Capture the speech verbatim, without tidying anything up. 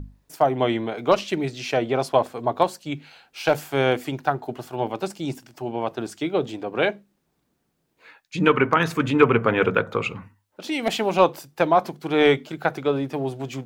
I moim gościem jest dzisiaj Jarosław Makowski, szef think tanku Platformy Obywatelskiej, Instytutu Obywatelskiego. Dzień dobry. Dzień dobry Państwu, dzień dobry Panie redaktorze. Zacznijmy właśnie może od tematu, który kilka tygodni temu wzbudził